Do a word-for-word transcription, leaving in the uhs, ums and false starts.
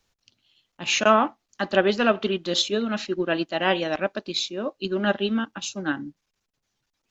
Això a través de la utilització d'una figura literària de repetició i d'una rima assonant.